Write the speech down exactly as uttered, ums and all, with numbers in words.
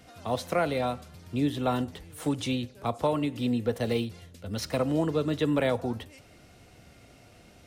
አውስትራሊያ፣ ኒውዚላንድ፣ ፉጂ፣ ፓፑዋ ኒው ጊኒ በተለይ በመስከረም ወር በመጀመሪያው እሁድ